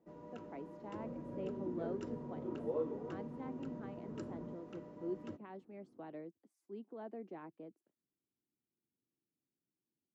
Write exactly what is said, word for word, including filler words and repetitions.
The price tag, say hello to Quince. I'm stacking high-end essentials with cozy cashmere sweaters, sleek leather jackets,